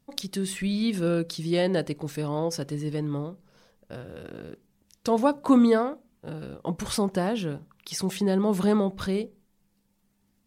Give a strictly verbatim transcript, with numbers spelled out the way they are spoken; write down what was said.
qui te suivent, euh, qui viennent à tes conférences, à tes événements. Euh, t'en vois combien, euh, en pourcentage, qui sont finalement vraiment prêts